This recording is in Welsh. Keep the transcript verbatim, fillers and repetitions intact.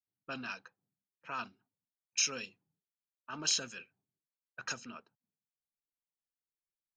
bynnag, rhan, trwy, am y llyfr, y cyfnod.